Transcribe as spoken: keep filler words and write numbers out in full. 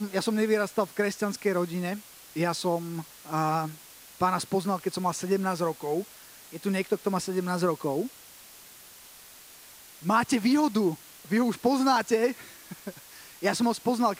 ja som nevyrastal v kresťanskej rodine. Ja som a, Pána spoznal, keď som mal sedemnásť rokov. Je tu niekto, kto má sedemnásť rokov? Máte výhodu. Vy ho už poznáte. Ja som ho spoznal, keď